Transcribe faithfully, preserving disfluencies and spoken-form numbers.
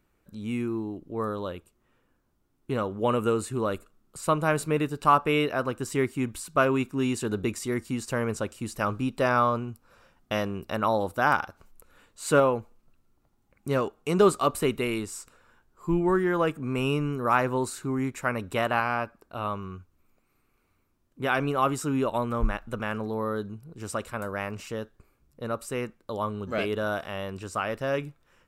you were like, you know, one of those who like sometimes made it to top eight at like the Syracuse biweeklies or the big Syracuse tournaments like Houston Beatdown and and all of that. So, you know, in those upstate days, who were your like main rivals? Who were you trying to get at? Um, yeah, I mean, obviously we all know Ma- the Manalord just like kind of ran shit in upstate along with right. Beta and Josiah Teg.